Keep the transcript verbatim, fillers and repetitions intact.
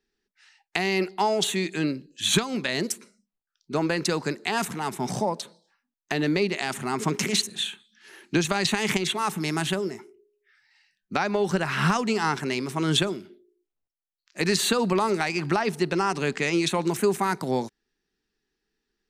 En als u een zoon bent, dan bent u ook een erfgenaam van God en een mede-erfgenaam van Christus. Dus wij zijn geen slaven meer, maar zonen. Wij mogen de houding aannemen van een zoon. Het is zo belangrijk, ik blijf dit benadrukken en je zal het nog veel vaker horen.